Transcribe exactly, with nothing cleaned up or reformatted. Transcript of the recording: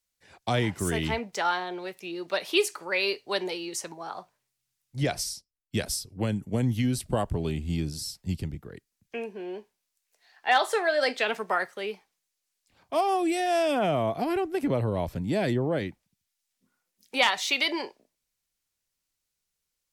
I agree. It's like, I'm done with you, but he's great when they use him well. Yes. Yes. When when used properly, he is he can be great. Mm-hmm. I also really like Jennifer Barkley. Oh, yeah. Oh, I don't think about her often. Yeah, you're right. Yeah, she didn't